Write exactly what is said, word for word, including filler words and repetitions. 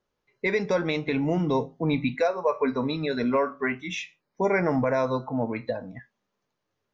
Eventualmente el mundo, unificado bajo el dominio de Lord British, fue renombrado como Britannia.